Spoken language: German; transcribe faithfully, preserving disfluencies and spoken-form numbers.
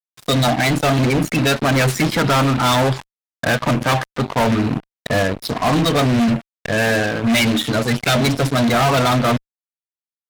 so einer einsamen Insel wird man ja sicher dann auch äh, Kontakt bekommen äh, zu anderen äh, Menschen. Also ich glaube nicht, dass man jahrelang